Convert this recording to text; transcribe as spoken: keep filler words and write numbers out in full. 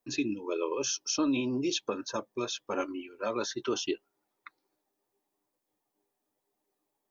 Els plans innovadors són indispensables per a millorar la situació.